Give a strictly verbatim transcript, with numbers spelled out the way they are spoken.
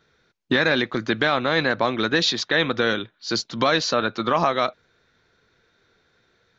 Järelikult ei pea naine Bangladeshis käima tööl, sest Dubais saadetud rahaga